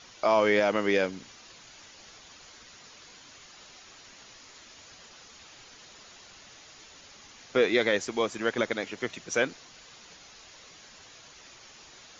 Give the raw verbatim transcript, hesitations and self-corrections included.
Oh yeah, I remember. Yeah. But yeah, okay. So, well, so do you reckon like an extra fifty percent?